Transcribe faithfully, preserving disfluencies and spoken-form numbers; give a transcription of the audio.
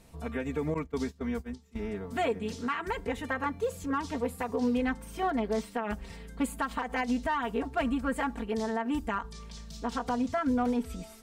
ha gradito molto questo mio pensiero. Vedi, e... ma a me è piaciuta tantissimo anche questa combinazione, questa, questa fatalità, che io poi dico sempre che nella vita la fatalità non esiste.